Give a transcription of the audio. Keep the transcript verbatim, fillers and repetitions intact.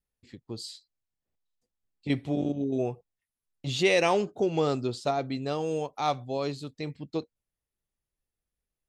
específicos. Tipo, gerar um comando, sabe? Não a voz o tempo todo.